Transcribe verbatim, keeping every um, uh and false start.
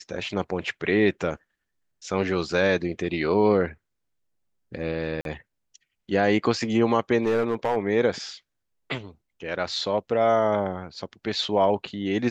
teste na Ponte Preta, São José do interior. E aí consegui uma peneira no Palmeiras, que era só para só pro pessoal que eles